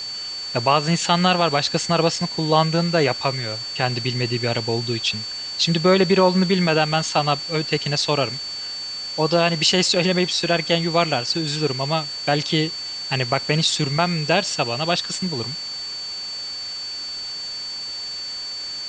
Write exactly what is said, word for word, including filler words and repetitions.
Ya bazı insanlar var başkasının arabasını kullandığında yapamıyor. Kendi bilmediği bir araba olduğu için. Şimdi böyle biri olduğunu bilmeden ben sana ötekine sorarım. O da hani bir şey söylemeyip sürerken yuvarlarsa üzülürüm ama belki hani bak ben hiç sürmem derse bana başkasını bulurum.